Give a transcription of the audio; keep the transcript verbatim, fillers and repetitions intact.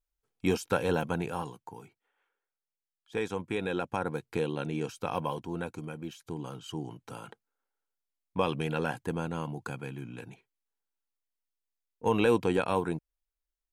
josta elämäni alkoi. Seison pienellä parvekkeellani, josta avautuu näkymä Vistulan suuntaan, valmiina lähtemään aamukävelylleni. On leutoja aurinko.